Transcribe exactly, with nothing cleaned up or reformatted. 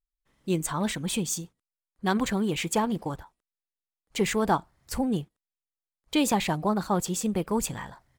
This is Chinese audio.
隐藏了什么讯息？难不成也是加密过的？这说道：聪明。这下闪光的好奇心被勾起来了，